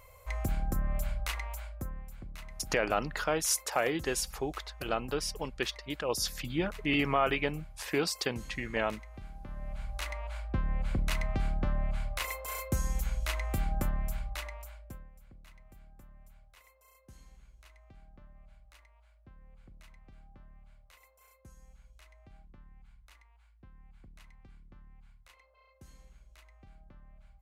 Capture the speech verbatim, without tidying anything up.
Der Landkreis Teil des Vogtlandes und besteht aus vier ehemaligen Fürstentümern.